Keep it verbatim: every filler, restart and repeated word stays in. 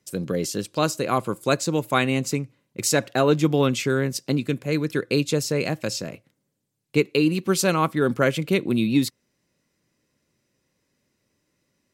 than braces. Plus, they offer flexible financing, accept eligible insurance, and you can pay with your H S A F S A. Get eighty percent off your impression kit when you use